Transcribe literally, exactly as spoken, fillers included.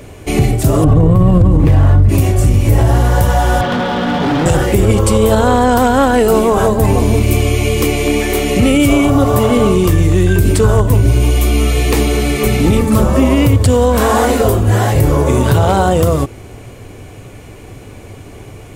Ni mapito